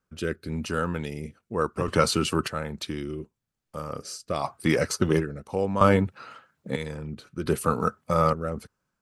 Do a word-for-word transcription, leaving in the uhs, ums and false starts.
project in Germany where protesters were trying to uh, stop the excavator in a coal mine and the different uh, ramifications